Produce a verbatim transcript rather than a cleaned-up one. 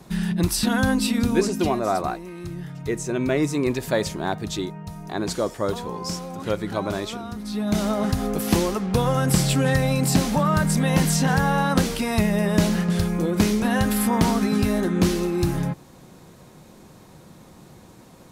and turned you. So this is the one that I like. It's an amazing interface from Apogee, and it's got Pro Tools, the perfect combination. Before the bullets train towards me time again, were they meant for the enemy?